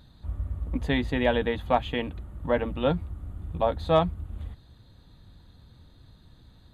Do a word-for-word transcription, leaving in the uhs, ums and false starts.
until you see the L E Ds flashing red and blue, like so.